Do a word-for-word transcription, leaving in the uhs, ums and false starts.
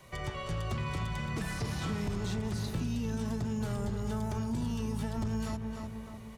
It's the strangest feeling unknown.